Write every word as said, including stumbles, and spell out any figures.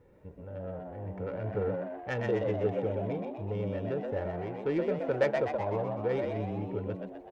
uh, enter, enter, and it is just showing me name and the salary. So you can select the column very easily to understand.